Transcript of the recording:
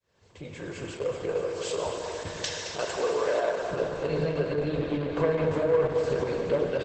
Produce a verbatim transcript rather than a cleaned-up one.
teachers and stuff together. So that's where we're at. But anything that we need to be praying for that we don't